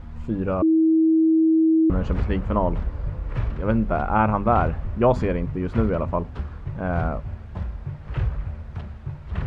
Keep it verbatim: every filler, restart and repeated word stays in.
fyra Champions League-final. Jag vet inte, är han där? Jag ser inte just nu i alla fall. Eh,